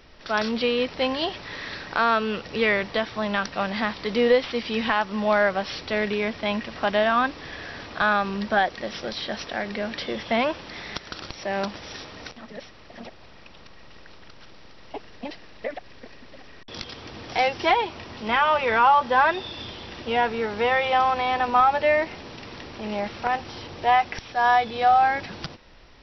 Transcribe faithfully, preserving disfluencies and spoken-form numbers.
spongy thingy. Um, you're definitely not going to have to do this if you have more of a sturdier thing to put it on. Um, but this was just our go-to thing. So, I'll do this. Okay, now you're all done. You have your very own anemometer in your front, back, side yard.